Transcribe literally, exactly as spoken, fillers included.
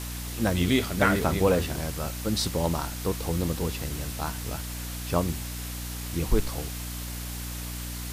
那你当然反过来想呀，对吧？奔驰、宝马都投那么多钱研发，对吧？小米也会投，